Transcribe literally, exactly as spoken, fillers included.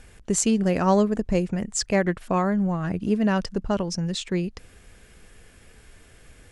The seed lay all over the pavement, scattered far and wide, even out to the puddles in the street.